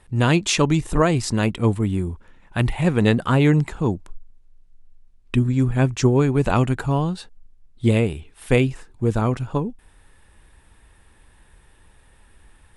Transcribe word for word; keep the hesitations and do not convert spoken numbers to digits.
Night shall be thrice night over you, and heaven an iron cope. Do you have joy without a cause? Yea, faith without a hope?